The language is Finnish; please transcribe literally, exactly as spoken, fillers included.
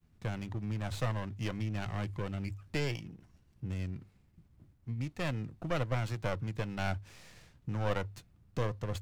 niin kuin minä sanon ja minä aikoinani tein, niin miten, kuvaile vähän sitä, että miten nämä nuoret toivottavasti